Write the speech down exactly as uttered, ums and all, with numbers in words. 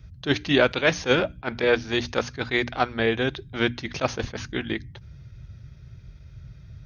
Durch die Adresse, an der sich das Gerät anmeldet, wird die Klasse festgelegt.